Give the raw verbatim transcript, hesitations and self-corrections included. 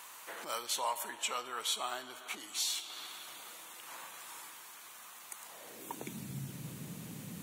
Let us offer each other a sign of peace.